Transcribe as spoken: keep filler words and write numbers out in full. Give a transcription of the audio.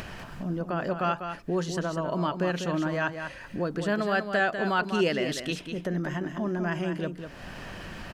On joka, joka vuosisadalla on oma persoona ja voipi sanoa, että oma kielenskin, että nämähän on nämä henkilöt.